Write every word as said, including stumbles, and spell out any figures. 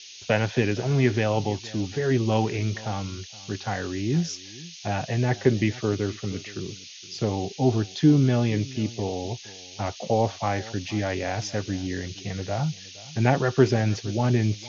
benefit is only available to very low-income retirees, uh, and that couldn't be further from the truth. So over two million people uh, qualify for G I S every year in Canada, and that represents one in